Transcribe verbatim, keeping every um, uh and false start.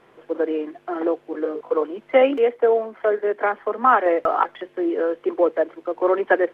gospodării în locul coroniței. Este un fel de transformare a acestui simbol, pentru că coronița de